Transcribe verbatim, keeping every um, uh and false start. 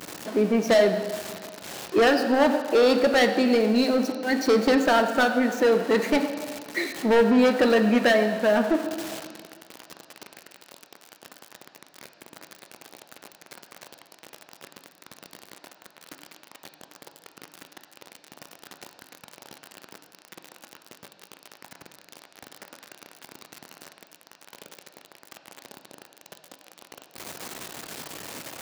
थी शायद, यस वो एक पैटी लेनी उसमें छः छः सात सात हिस्से होते थे, वो भी एक अलग ही टाइम था।